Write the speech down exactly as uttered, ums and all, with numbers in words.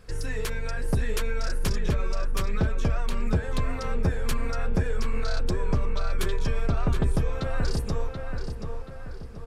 Сильно, сильно стучала по ночам. Дымно, дымно, дымно, думал по вечерам. Все ясно.